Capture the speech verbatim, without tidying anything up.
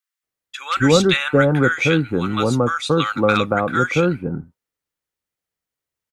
To understand recursion, one must first learn about recursion.